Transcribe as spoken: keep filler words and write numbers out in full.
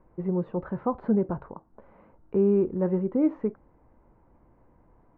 des émotions très fortes, ce n'est pas toi. Et la vérité, c'est que